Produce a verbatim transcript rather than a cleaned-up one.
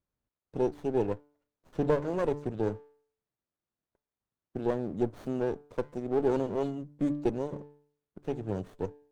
Burası su dolu. Surdan var ya surda. Surdan yapısında tatlı gibi oluyor. Onun, onun büyüklerini tek yapıyorum suda.